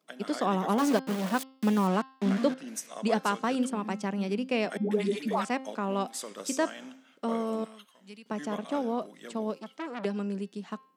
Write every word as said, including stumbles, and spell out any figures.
itu seolah-olah nggak punya hak menolak untuk diapa-apain sama pacarnya. Jadi kayak udah jadi konsep kalau kita uh, jadi pacar cowok, cowok itu udah memiliki hak